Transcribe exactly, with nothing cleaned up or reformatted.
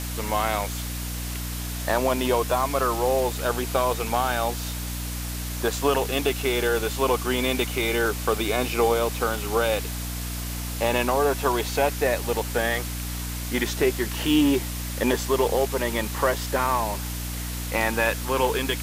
thousand miles. And when the odometer rolls every thousand miles, this little indicator, this little green indicator for the engine oil turns red. And in order to reset that little thing, you just take your key in this little opening and press down, and that little indicator